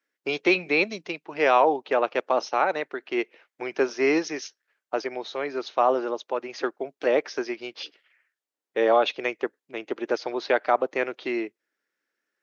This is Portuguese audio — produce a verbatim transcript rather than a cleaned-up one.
entendendo em tempo real o que ela quer passar, né? Porque muitas vezes as emoções, as falas, elas podem ser complexas e a gente, é, eu acho que na, inter, na interpretação você acaba tendo que